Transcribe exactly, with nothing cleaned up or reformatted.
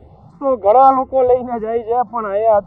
તો ઘણા લોકો લઈને જાય છે, પણ અહીંયા